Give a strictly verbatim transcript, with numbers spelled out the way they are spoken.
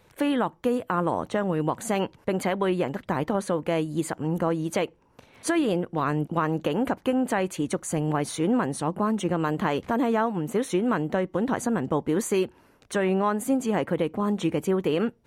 菲洛基阿羅將會獲勝，並且會贏得大多數嘅二十五個議席。雖然環環境及經濟持續成為選民所關注嘅問題，但係有唔少選民對本台新聞部表示，罪案先至係佢哋關注嘅焦點。